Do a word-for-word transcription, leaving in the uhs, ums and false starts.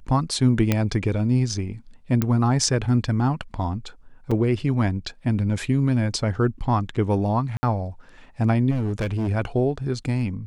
Pont soon began to get uneasy, and when I said hunt him out, Pont, away he went, and in a few minutes I heard Pont give a long howl, and I knew that he had hold his game.